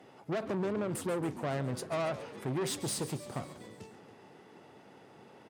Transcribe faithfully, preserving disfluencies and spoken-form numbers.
what the minimum flow requirements are for your specific pump.